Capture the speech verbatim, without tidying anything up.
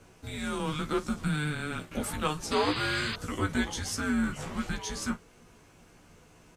Io legatene, ho fidanzate, trebuie decise, trebuie decise.